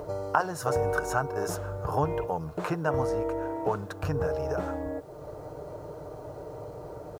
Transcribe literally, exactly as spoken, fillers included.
Alles, was interessant ist, rund um Kindermusik und Kinderlieder.